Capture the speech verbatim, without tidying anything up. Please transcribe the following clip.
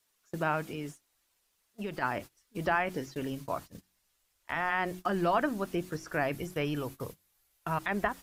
about is your diet. Your diet is really important. And a lot of what they prescribe is very local. Uh, and that's